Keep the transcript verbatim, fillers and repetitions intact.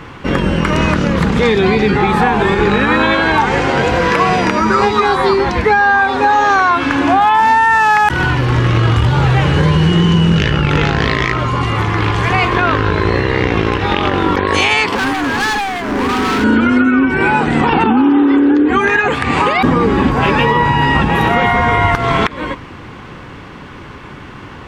Que lo vienen pisando.